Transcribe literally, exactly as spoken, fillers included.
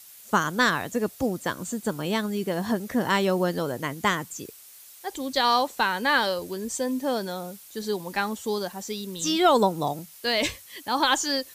法纳尔这个部长是怎么样一个很可爱又温柔的男大姐。那主角法纳尔文森特呢，就是我们刚刚说的他是一名肌肉龙龙，对，然后他是